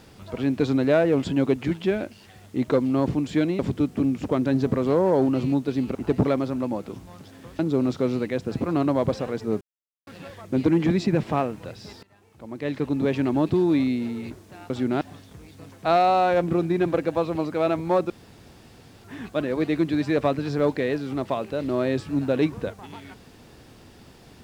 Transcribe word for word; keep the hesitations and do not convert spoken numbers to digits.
Presentes en allà, hi ha un senyor que et jutja i com no funcioni ha fotut uns quants anys de presó o unes multes i té problemes amb la moto. O unes coses d'aquestes, però no, no va passar res de tot. Vam tenir un judici de faltes, com aquell que condueix una moto i lesionat. Ah, em rondinen perquè poso amb els que van amb moto. Bueno, jo vull dir que un judici de faltes ja sabeu què és, és una falta, no és un delicte.